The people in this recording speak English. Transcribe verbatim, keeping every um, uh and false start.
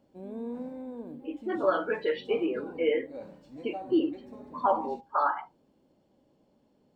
Mm. A similar British idiom is to eat humble pie.